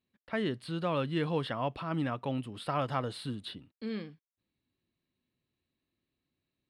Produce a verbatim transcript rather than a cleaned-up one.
他也知道了夜后想要帕米娜公主杀了他的事情。嗯，